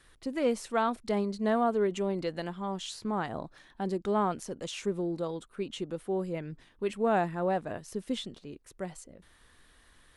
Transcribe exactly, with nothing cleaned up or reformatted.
To this Ralph deigned no other rejoinder than a harsh smile and a glance at the shrivelled old creature before him, which were, however, sufficiently expressive.